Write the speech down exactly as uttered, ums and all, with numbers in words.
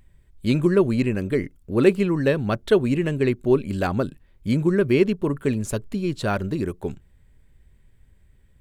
இங்குள்ள உயிரினங்கள் உலகிலுள்ள மற்ற உயிரினங்களைப் போல் இல்லாமல் இங்குள்ள வேதிப்பொருட்களின் சக்தியைச் சார்ந்து இருக்கும்.